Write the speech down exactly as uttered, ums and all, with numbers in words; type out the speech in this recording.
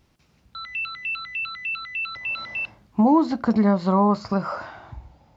музыка для взрослых